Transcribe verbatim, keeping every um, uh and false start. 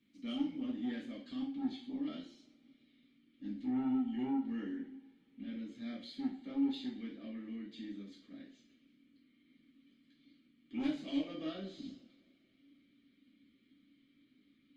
done, what he has accomplished for us, and through your word, let us have sweet fellowship with our Lord Jesus Christ. Bless all of us